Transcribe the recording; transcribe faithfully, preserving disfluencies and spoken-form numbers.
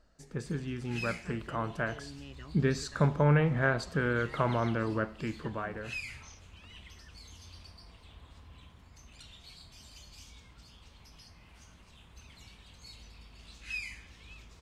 This is using Web three context. This component has to come under Web three provider.